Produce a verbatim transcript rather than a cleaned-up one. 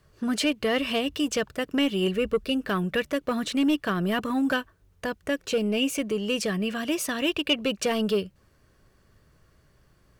मुझे डर है कि जब तक मैं रेलवे बुकिंग काउंटर तक पहुँचने में कामयाब होऊंगा, तब तक चेन्नई से दिल्ली जाने वाले सारे टिकट बिक जाएंगे।